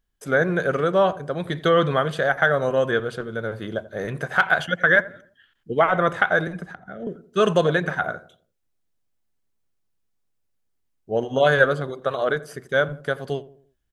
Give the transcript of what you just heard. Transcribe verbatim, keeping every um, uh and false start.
لان الرضا انت ممكن تقعد وما اعملش اي حاجه، انا راضي يا باشا باللي انا فيه. لا، انت تحقق شويه حاجات، وبعد ما تحقق اللي انت تحققه ترضى باللي انت حققته. والله يا باشا كنت انا قريت في كتاب كيف